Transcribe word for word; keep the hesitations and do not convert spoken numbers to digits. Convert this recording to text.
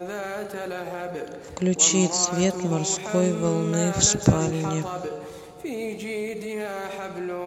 Включить свет морской волны в спальне.